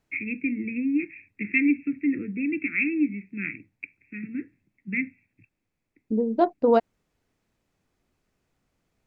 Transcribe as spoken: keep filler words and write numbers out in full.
الحاجات اللي هي تخلي الشخص اللي قدامك عايز يسمعك، فاهمة؟ بس بالظبط.